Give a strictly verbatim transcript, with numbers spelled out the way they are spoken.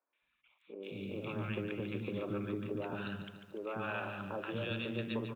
Eh, es una experiencia que seguramente te va, te va a ayudar a entender por